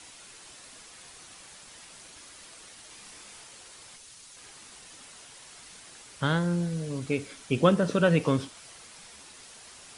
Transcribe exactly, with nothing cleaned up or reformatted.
Ah, ok. ¿Y cuántas horas de cons-